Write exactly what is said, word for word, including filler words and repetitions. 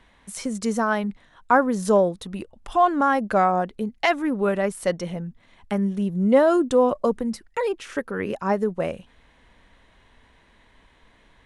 his design, I resolved to be upon my guard in every word I said to him, and leave no door open to any trickery either way.